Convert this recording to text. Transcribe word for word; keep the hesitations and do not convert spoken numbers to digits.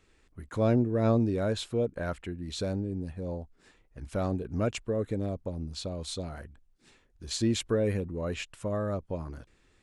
We climbed round the ice foot after descending the hill and found it much broken up on the south side. The sea spray had washed far up on it.